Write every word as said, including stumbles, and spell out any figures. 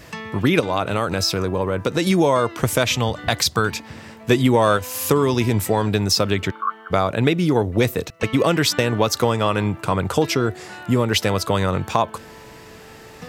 read a lot and aren't necessarily well-read, but that you are professional, expert, that you are thoroughly informed in the subject you're talking about, and maybe you're with it. Like, you understand what's going on in common culture, you understand what's going on in pop culture.